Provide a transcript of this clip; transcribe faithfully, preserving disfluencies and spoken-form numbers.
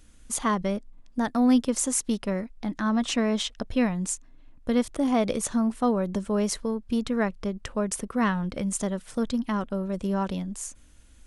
This habit not only gives the speaker an amateurish appearance, but if the head is hung forward, the voice will be directed towards the ground instead of floating out over the audience.